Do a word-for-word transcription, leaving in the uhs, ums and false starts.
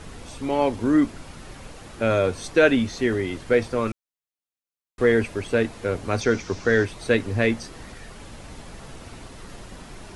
small group uh, study series based on prayers for Satan, uh, my search for prayers Satan hates.